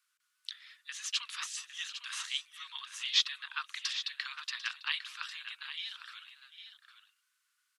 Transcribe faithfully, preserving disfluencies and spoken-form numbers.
Es ist schon faszinierend, dass Regenwürmer und Seesterne abgetrennte Körperteile einfach regenerieren können.